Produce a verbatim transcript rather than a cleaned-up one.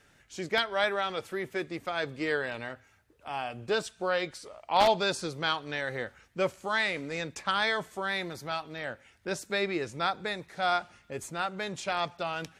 She's got right around a three fifty-five gear in her. Uh, disc brakes, all this is Mountain Air here. The frame, the entire frame is Mountain Air. This baby has not been cut, it's not been chopped on.